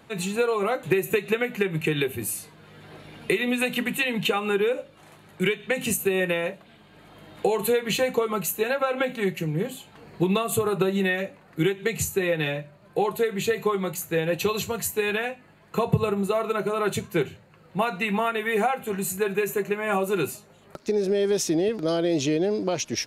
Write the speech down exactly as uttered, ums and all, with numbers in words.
Yöneticiler olarak desteklemekle mükellefiz. Elimizdeki bütün imkanları üretmek isteyene, ortaya bir şey koymak isteyene vermekle yükümlüyüz. Bundan sonra da yine üretmek isteyene, ortaya bir şey koymak isteyene, çalışmak isteyene kapılarımız ardına kadar açıktır. Maddi, manevi her türlü sizleri desteklemeye hazırız. Akdeniz meyvesini narenciyenin baş düşmanı.